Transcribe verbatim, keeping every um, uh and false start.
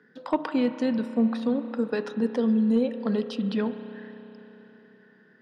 Les propriétés de fonctions peuvent être déterminées en étudiant